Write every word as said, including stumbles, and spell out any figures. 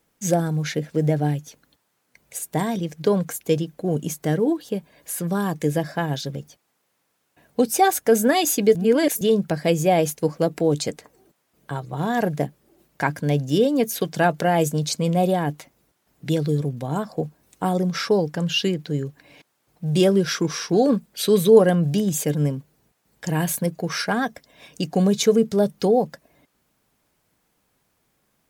замуж их выдавать. Стали в дом к старику и старухе сваты захаживать. Утяска, знай себе, белый день по хозяйству хлопочет. А Варда, как наденет с утра праздничный наряд, белую рубаху, алым шелком шитую, белый шушун с узором бисерным, красный кушак и кумачевый платок,